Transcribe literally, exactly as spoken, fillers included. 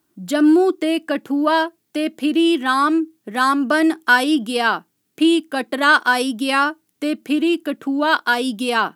जम्मू ते कठुआ ते फिरी राम रामबन आई गेआ फ्ही कटरा आई गेआ ते फिरी कठुआ आई गेआ